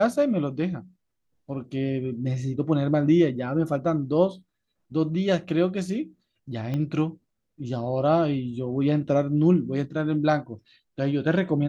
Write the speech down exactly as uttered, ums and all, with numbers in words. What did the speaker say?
casa y me los deja, porque necesito ponerme al día. Ya me faltan dos, dos días, creo que sí. Ya entro y ahora y yo voy a entrar null, voy a entrar en blanco. Entonces yo te recomiendo